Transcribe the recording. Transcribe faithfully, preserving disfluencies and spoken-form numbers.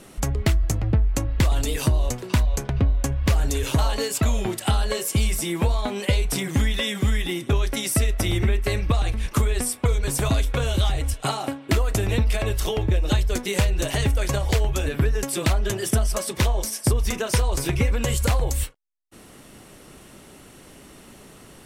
Bunny Hop, Bunny Hop. Alles gut, alles easy, hundertachtzig, really, really durch die City mit dem Bike. Chris Böhm ist für euch bereit. Ah, Leute, nehmt keine Drogen, reicht euch die Hände, helft euch nach oben. Der Wille zu handeln ist das, was du brauchst. So sieht das aus, wir geben nicht auf.